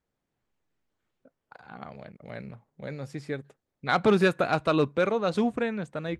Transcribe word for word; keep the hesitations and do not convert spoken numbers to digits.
Ah, bueno, bueno, bueno, sí es cierto. Ah, pero si hasta, hasta los perros la sufren, están ahí